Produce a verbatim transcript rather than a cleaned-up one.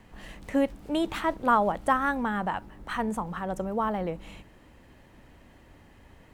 คือนี่ถ้าเราอะจ้างมาแบบพันสองพันเราจะไม่ว่าอะไรเลย